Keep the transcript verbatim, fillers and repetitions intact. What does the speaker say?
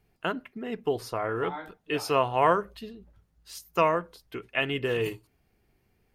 And maple syrup is a hearty start to any day.